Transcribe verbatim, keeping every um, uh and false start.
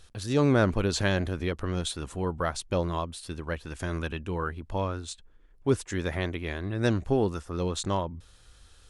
As the young man put his hand to the uppermost of the four brass bell knobs to the right of the fan-lighted door, he paused, withdrew the hand again, and then pulled at the lowest knob.